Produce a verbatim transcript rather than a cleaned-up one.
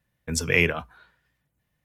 of Ada.